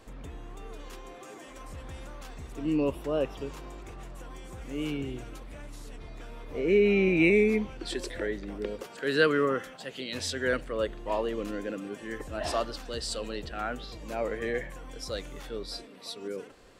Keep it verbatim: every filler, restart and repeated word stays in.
Give him a little flex, but hey, hey, game. This shit's crazy, bro. It's crazy that we were checking Instagram for like Bali when we were gonna move here, and I saw this place so many times. And now we're here. It's like it feels surreal.